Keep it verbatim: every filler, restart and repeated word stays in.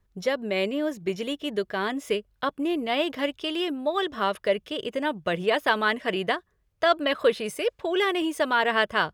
जब मैंने उस बिजली की दुकान से अपने नए घर के लिए मोल भाव करके इतना बढ़िया सामान खरीदा तब मैं खुशी से फूला नहीं समा रहा था।